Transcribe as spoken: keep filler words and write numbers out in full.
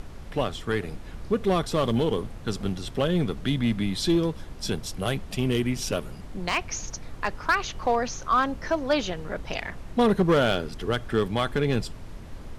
plus rating. Whitlock's Automotive has been displaying the B B B seal since nineteen eighty-seven. Next, a crash course on collision repair. Monica Braz, Director of Marketing and